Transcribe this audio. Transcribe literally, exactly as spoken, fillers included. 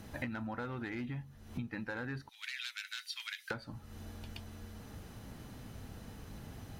Enamorado de ella, intentará descubrir la verdad sobre el caso.